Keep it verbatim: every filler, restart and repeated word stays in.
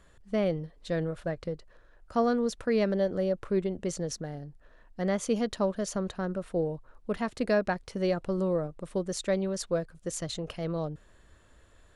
Then, Joan reflected, Colin was preeminently a prudent businessman, and as he had told her some time before, would have to go back to the Upper Leura before the strenuous work of the session came on.